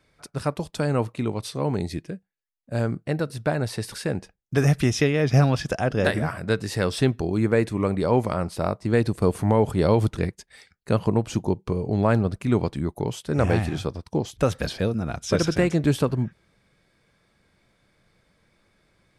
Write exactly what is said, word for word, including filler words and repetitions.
Er gaat toch twee komma vijf kilowatt stroom in zitten. Um, en dat is bijna zestig cent. Dat heb je serieus helemaal zitten uitrekenen? Nou ja, dat is heel simpel. Je weet hoe lang die oven aanstaat. Je weet hoeveel vermogen je overtrekt. Je kan gewoon opzoeken op uh, online wat een kilowattuur kost. En dan ja, weet je dus wat dat kost. Dat is best veel inderdaad. Maar dat betekent dus dat een